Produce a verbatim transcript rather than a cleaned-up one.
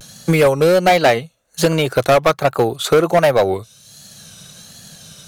गामियावनो नायलाय जोंनि खोथा बाथ्राखौ सोर गनायबावो।